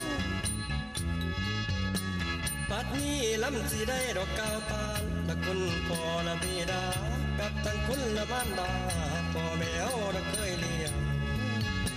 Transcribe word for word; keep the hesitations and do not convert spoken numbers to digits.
ปัดนี้ลำสิได้ดอกกาวตาลละคุณพ่อละบิดากับทั้งคุณละมารดาพ่อแม่เราเคยเลี้ยง